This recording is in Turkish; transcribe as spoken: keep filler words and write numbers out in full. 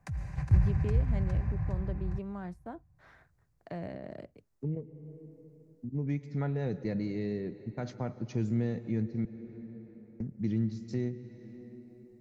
gibi, hani bu konuda bilgin varsa. Ee, Bunu, bunu büyük ihtimalle evet yani e, birkaç farklı çözme yöntemi. Birincisi